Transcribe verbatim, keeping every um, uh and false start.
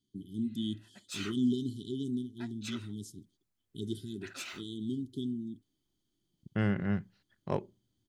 عندي العلم اللي انا هقدر ان انا اعلم بيها مثلا. ادي حاجه آه، ممكن امم أو